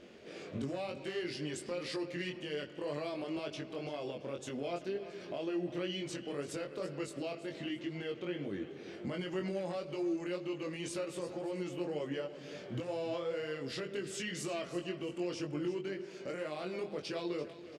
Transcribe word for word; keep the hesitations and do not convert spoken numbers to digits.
Два тижні з першого квітня, як програма начебто мала працювати, але українці по рецептах безплатних ліків не отримують. У мене вимога до уряду, до Міністерства охорони здоров'я, до е, вжити всіх заходів до того, щоб люди реально почали отримувати